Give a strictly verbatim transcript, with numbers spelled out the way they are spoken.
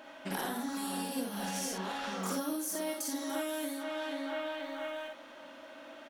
Amigos, closer to mine.